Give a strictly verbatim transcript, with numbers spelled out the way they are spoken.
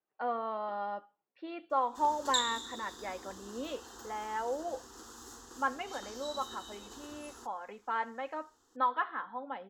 เอ่อ พี่จองห้องมาขนาดใหญ่กว่านี้ แล้วมันไม่เหมือนในรูปอะค่ะ พอดีพี่ขอ refund ไม่ก็น้องก็หาห้องใหม่